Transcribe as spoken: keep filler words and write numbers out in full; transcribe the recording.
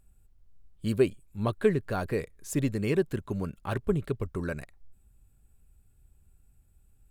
இவை மக்களுக்காக சிறிது நேரத்திற்கு முன் அர்ப்பணிக்கப்பட்டுள்ளன.